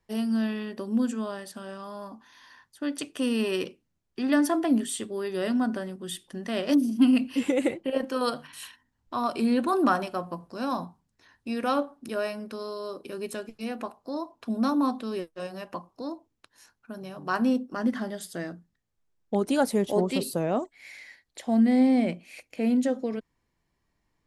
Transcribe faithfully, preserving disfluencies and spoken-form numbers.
여행을 너무 좋아해서요. 솔직히 일 년 삼백육십오 일 여행만 다니고 싶은데 그래도 어, 일본 많이 가봤고요. 유럽 여행도 여기저기 해봤고 동남아도 여행해봤고 그러네요. 많이 많이 다녔어요. 어디가 제일 어디 좋으셨어요? 저는 개인적으로